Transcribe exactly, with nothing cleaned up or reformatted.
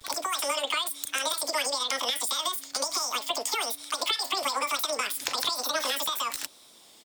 If you pull like some low-number cards, um, there's actually people on eBay that are going for the master set of this, and they pay like freaking killings. Like the crappiest print plate will go for like seventy bucks. Like it's crazy because they're going for the master set, so